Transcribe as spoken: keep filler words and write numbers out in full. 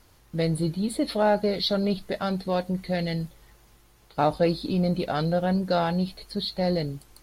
Wenn Sie diese Frage schon nicht beantworten können, brauche ich Ihnen die anderen gar nicht zu stellen.